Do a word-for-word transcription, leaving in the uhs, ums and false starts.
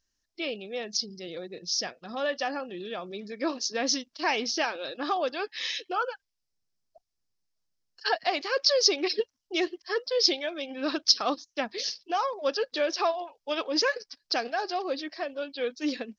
电影里面的情节有一点像，然后再加上女主角名字跟我实在是太像了，然后我就然后呢他哎、欸、他剧情跟连他剧情跟名字都超像，然后我就觉得超我我现在长大之后回去看都觉得自己很